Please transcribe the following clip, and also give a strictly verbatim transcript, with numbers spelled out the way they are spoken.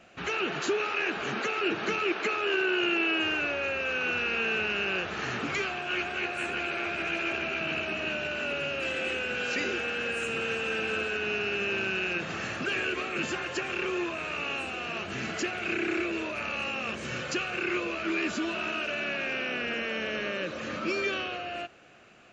¡Gol! ¡Suárez! ¡Gol! ¡Gol! ¡Gol! Charrúa, Charrúa Luis Suárez.